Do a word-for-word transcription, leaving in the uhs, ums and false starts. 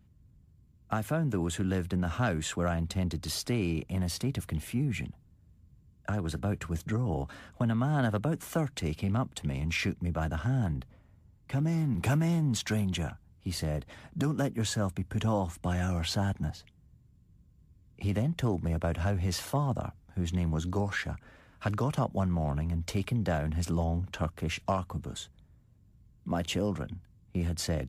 I found those who lived in the house where I intended to stay in a state of confusion. I was about to withdraw when a man of about thirty came up to me and shook me by the hand. "Come in, come in, stranger," he said. "Don't let yourself be put off by our sadness." He then told me about how his father, whose name was Gorsha, had got up one morning and taken down his long Turkish arquebus. "My children," he had said,